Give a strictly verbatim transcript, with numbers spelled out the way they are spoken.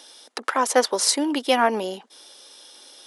The process will soon begin on me.